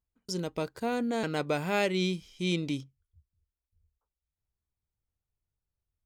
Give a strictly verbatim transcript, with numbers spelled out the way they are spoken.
zinapakana na Bahari Hindi.